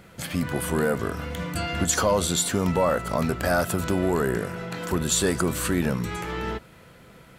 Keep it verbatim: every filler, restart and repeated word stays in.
People forever, which calls us to embark on the path of the warrior for the sake of freedom